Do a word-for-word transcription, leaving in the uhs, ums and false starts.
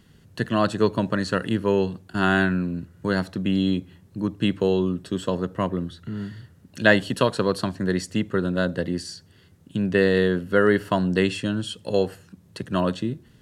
technological companies are evil and we have to be good people to solve the problems. Mm. Like he talks about something that is deeper than that, that is in the very foundations of technology.